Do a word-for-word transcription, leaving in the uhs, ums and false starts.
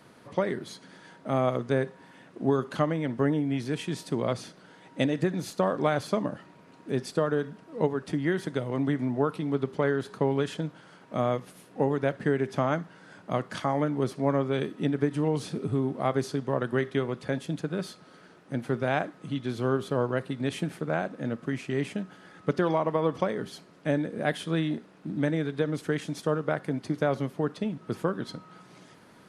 players uh, that were coming and bringing these issues to us. And it didn't start last summer. It started over two years ago, and we've been working with the Players Coalition uh, over that period of time. Uh, Colin was one of the individuals who obviously brought a great deal of attention to this, and for that, he deserves our recognition for that and appreciation. But there are a lot of other players, and actually, many of the demonstrations started back in two thousand fourteen with Ferguson.